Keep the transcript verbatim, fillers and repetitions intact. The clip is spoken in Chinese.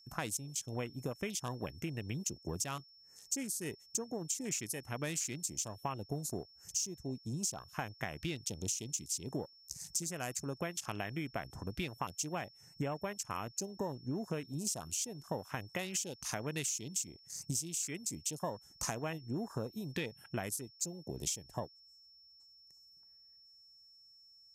它已经成为一个非常稳定的民主国家。这次中共确实在台湾选举上花了功夫，试图影响和改变整个选举结果。接下来除了观察蓝绿版图的变化之外，也要观察中共如何影响渗透和干涉台湾的选举，以及选举之后台湾如何应对来自中国的渗透。